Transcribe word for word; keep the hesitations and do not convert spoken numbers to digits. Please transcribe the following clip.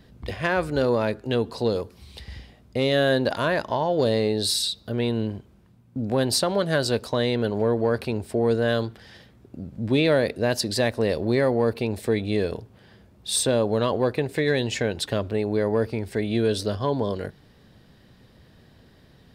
have no I, no clue. And I always, I mean, when someone has a claim and we're working for them, we are, that's exactly it. We are working for you. So we're not working for your insurance company. We are working for you as the homeowner.